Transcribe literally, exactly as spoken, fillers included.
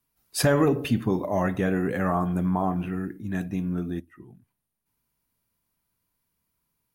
Several people are gathered around a monitor in a dimly lit room.